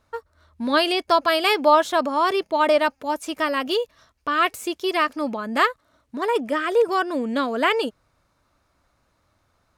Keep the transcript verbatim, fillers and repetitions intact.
मैले तपाईँलाई वर्षभरि पढेर पछिका लागि पाठ सिकिराख्नु भन्दा मलाई गाली गर्नुहुन्न होला नि?